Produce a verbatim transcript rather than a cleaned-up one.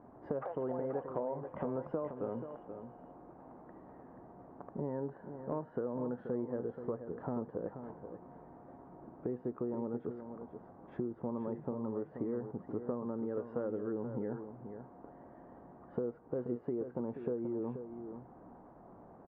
successfully made a call from the cell phone. And also, I'm going to show you how to select the contact. Basically, I'm going to just choose one of my phone numbers here. It's the phone on the other side of the room here. So, as you see, it's going to show you